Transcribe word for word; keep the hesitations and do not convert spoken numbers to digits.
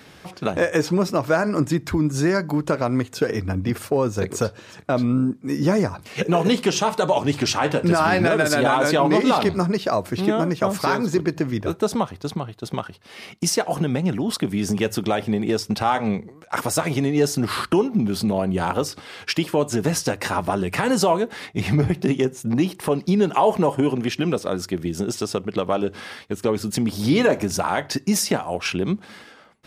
Nein. Es muss noch werden und Sie tun sehr gut daran, mich zu erinnern, die Vorsätze. Sehr gut, sehr gut. Ähm, ja, ja. Noch nicht geschafft, aber auch nicht gescheitert. Deswegen, nein, nein, ne? nein, nein, nein, nein, ja nee, ich gebe noch nicht auf. Ich gebe ja, noch nicht auf. Fragen Sie bitte wieder. Das mache ich, das mache ich, das mache ich. Ist ja auch eine Menge los gewesen jetzt so gleich in den ersten Tagen, ach, was sage ich, in den ersten Stunden des neuen Jahres. Stichwort Silvesterkrawalle. Keine Sorge, ich möchte jetzt nicht von Ihnen auch noch hören, wie schlimm das alles gewesen ist. Das hat mittlerweile jetzt, glaube ich, so ziemlich jeder gesagt. Ist ja auch schlimm.